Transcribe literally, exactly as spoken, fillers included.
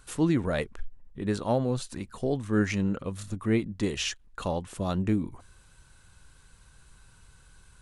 Fully ripe, it is almost a cold version of the great dish called fondue.